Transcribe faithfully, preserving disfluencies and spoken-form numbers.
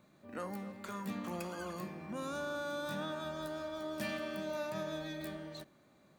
No compromise.